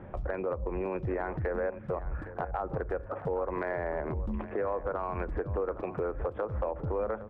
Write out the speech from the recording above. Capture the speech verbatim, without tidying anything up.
aprendo la community anche verso altre piattaforme che operano nel settore appunto del social software.